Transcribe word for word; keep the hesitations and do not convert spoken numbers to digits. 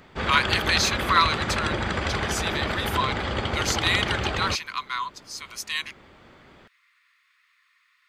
Uh, if they should file a return to receive a refund, their standard deduction amount, so the standard